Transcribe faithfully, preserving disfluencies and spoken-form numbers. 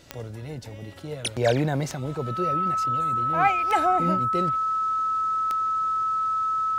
por derecha, por izquierda. Y había una mesa muy copetuda y había una señora que tenía Ay, no. un nitel